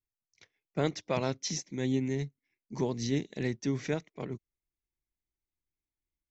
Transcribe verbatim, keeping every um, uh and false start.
Peinte par l'artiste mayennais Gourdier, elle a été offerte par le